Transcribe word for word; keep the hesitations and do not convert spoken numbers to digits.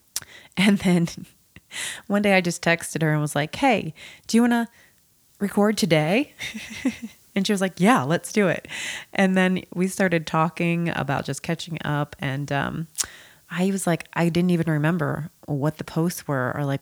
And then one day I just texted her and was like, hey, do you want to record today? And she was like, yeah, let's do it. And then we started talking about just catching up. And um, I was like, I didn't even remember what the posts were or like